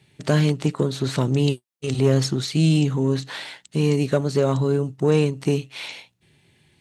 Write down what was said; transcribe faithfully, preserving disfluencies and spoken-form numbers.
tanta gente con sus familias, sus hijos, eh, digamos, debajo de un puente.